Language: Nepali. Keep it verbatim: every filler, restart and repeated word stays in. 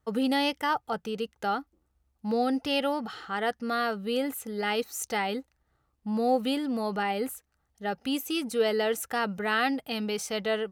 अभिनयका अतिरिक्त, मोन्टेरो भारतमा विल्स लाइफस्टाइल, मोभिल मोबाइल्स र पिसी ज्वेलर्सका ब्रान्ड एम्बेसडर